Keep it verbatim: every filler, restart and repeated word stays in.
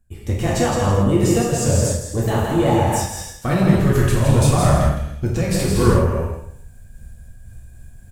To catch up on the latest episodes without the ads. Finding it perfect home is hard, but thanks to Burrow,